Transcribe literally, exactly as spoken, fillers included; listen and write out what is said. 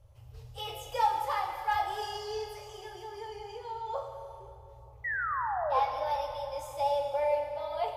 It's go time, froggies! Yo, yo, yo, yo, yo! Have you anything to say, bird boy?